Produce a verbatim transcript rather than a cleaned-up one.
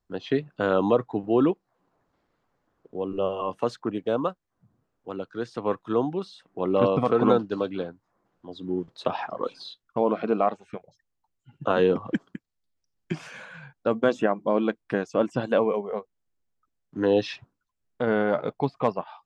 ماشي. آه ماركو بولو، ولا فاسكو دي جاما، ولا كريستوفر كولومبوس، ولا كريستوفر فرناند كولومبوس. ماجلان؟ مظبوط، صح يا ريس. هو الوحيد اللي عارفه فيهم اصلا. ايوه. طب ماشي يا عم، اقول لك سؤال سهل قوي قوي قوي. ماشي. آه قوس قزح